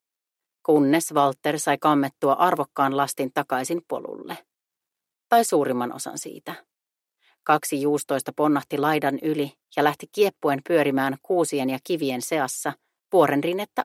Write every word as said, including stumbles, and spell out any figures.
kunnes Walter sai kammettua arvokkaan lastin takaisin polulle. Tai suurimman osan siitä. Kaksi juustoista ponnahti laidan yli ja lähti kieppuen pyörimään kuusien ja kivien seassa vuoren rinnettä